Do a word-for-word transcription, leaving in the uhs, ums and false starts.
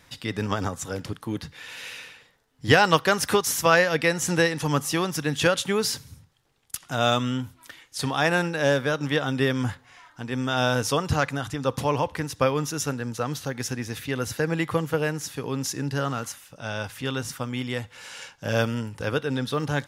Geht in mein Herz rein, tut gut. Ja, noch ganz kurz zwei ergänzende Informationen zu den Church News. Ähm, zum einen äh, werden wir an dem, an dem äh, Sonntag, nachdem der Paul Hopkins bei uns ist, an dem Samstag ist ja diese Fearless Family Konferenz für uns intern als äh, Fearless Familie. Ähm, da wird an dem Sonntag